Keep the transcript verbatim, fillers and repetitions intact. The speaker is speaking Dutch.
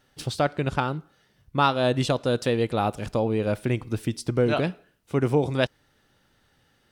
van start kunnen gaan. Maar uh, die zat uh, twee weken later echt alweer uh, flink op de fiets te beuken. Ja. Voor de volgende wedstrijd.